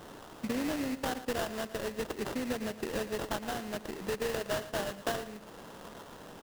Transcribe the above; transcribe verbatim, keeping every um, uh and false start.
ދީނަށް އިންކާރުކުރާ ނަތް އެއްވެސް އިތީލެއް ނަތި އެއްވެސް ހަމައަށް ނަތި ދެބޭރަ ބައިސާ އައްދާއިނީ